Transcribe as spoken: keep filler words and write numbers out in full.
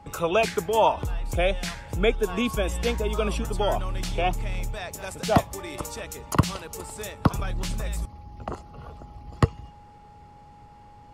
collect the ball, okay? Make the defense think that you're gonna shoot the ball, okay? Let's go.